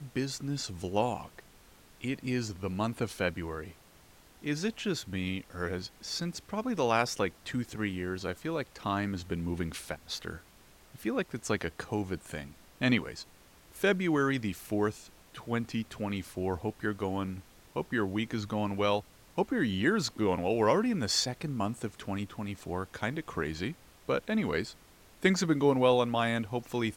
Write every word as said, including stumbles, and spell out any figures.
business vlog. It is the month of February. Is it just me, or has, since probably the last like two, three years, I feel like time has been moving faster. I feel like it's like a COVID thing. Anyways, February the fourth, twenty twenty-four. Hope you're going, hope your week is going well. Hope your year's going well. We're already in the second month of twenty twenty-four. Kind of crazy. But anyways, things have been going well on my end. Hopefully